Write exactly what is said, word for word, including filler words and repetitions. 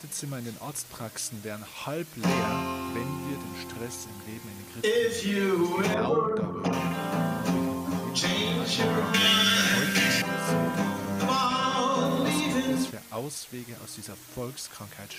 Wartezimmer in den Arztpraxen wären halb leer, wenn wir den Stress im Leben in den Griff kriegen. Genau darüber was wir Auswege aus dieser Volkskrankheit